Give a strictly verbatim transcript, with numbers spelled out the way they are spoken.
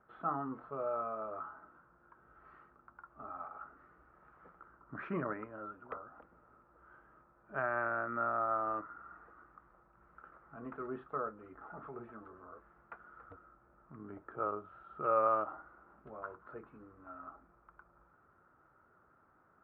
some uh, uh, machinery, as it were, and uh, I need to restart the convolution reverb because uh, while taking uh,